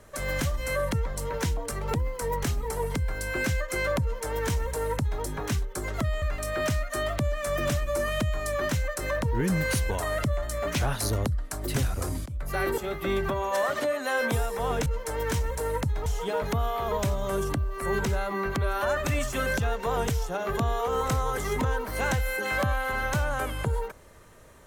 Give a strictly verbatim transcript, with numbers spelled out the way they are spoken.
Remix by شهزاد تهرانی. سر شدی با دلم یواش یواش، خونم نبری شد شواش شواش، من خستم